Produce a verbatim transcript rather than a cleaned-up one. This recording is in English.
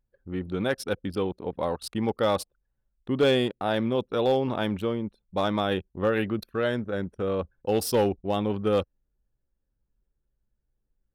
with the next episode of our Skimocast. Today I'm not alone, I'm joined by my very good friend and uh, also one of the